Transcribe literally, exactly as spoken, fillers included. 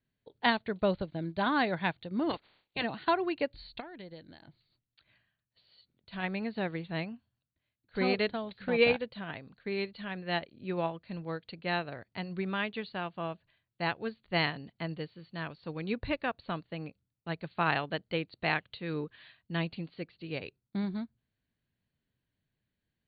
after both of them die or have to move. You know, how do we get started in this? Timing is everything. Create, tell, a, tell create a time. Create a time that you all can work together. And remind yourself of, that was then and this is now. So when you pick up something like a file that dates back to nineteen sixty-eight, mm-hmm.